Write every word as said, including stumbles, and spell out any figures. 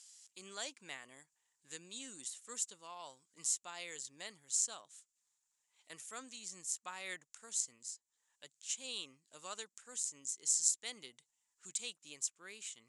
In like manner, the muse first of all inspires men herself, and from these inspired persons, a chain of other persons is suspended who take the inspiration.